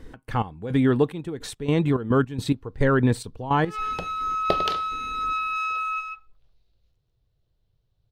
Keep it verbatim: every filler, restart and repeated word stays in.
dot com. Whether you're looking to expand your emergency preparedness supplies,